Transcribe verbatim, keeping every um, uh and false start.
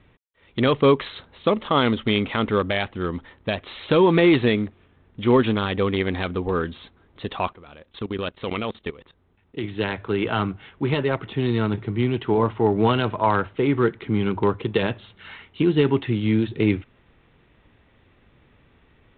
You know, folks, sometimes we encounter a bathroom that's so amazing, George and I don't even have the words to talk about it, so we let someone else do it. Exactly. Um, we had the opportunity on the Communitour for one of our favorite Communigore cadets. He was able to use a